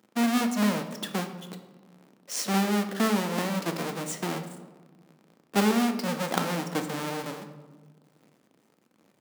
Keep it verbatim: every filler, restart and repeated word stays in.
Conrad's mouth twitched. Slow colour mounted on his face. The light in his eyes was longer.